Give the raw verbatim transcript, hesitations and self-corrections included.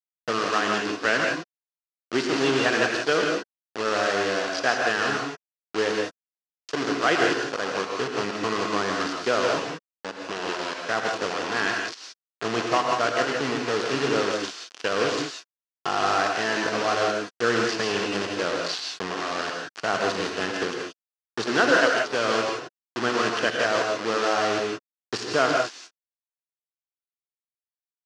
from Ryan and Fred. Recently, we had an episode where I uh, sat down with some of the writers that I worked with on Conan O'Brien Must Go, that's my uh, travel show on Max, and we talked about everything that goes into those shows, uh, and a lot of very insane anecdotes from our travels and adventures. There's another episode you might want to check out where I discuss